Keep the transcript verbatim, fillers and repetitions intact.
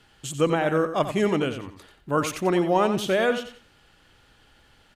the matter of humanism. Verse twenty-one says,